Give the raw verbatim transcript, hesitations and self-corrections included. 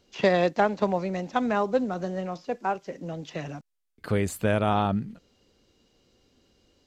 C'è tanto movimento a Melbourne, ma dalle nostre parti non c'era. Questa era